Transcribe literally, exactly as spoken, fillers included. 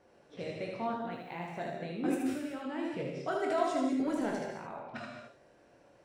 kids, they can't like air certain things. Are you fully are naked? On the Dolphin, we always had it out.